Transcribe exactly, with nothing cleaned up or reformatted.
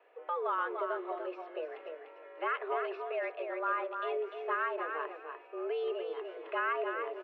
belong to the Holy Spirit. That Holy Spirit is alive inside of us, leading us, guiding us,